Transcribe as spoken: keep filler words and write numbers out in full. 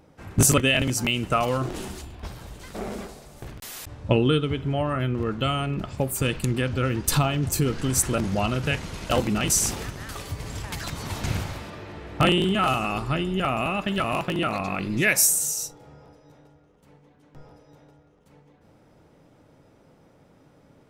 This is like the enemy's main tower. A little bit more and we're done. Hopefully I can get there in time to at least land one attack. That'll be nice. Hiya, hiya, hiya, hiya. Yes!